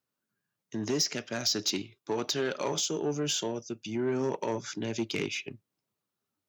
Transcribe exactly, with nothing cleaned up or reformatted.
In this capacity, Porter also oversaw the Bureau of Navigation.